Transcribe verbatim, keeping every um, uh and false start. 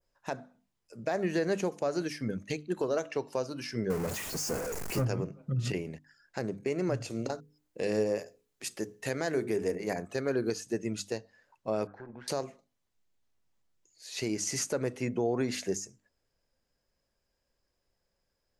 Ha, ben üzerine çok fazla düşünmüyorum. Teknik olarak çok fazla düşünmüyorum açıkçası Hı hı, kitabın hı hı, şeyini. Hani benim açımdan e, işte temel ögeleri, yani temel ögesi dediğim işte e, kurgusal şeyi, sistematiği doğru işlesin.